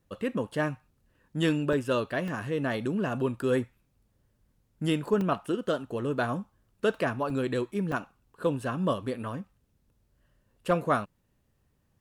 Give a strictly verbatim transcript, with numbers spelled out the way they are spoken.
ở Tiết Mộc Trang. Nhưng bây giờ cái hả hê này đúng là buồn cười. Nhìn khuôn mặt dữ tợn của Lôi Báo, tất cả mọi người đều im lặng, không dám mở miệng nói. Trong khoảng